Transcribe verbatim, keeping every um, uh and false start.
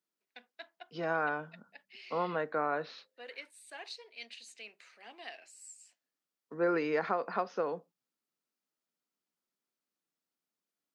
Yeah. Oh my gosh. But it's such an interesting premise. Really? How how so?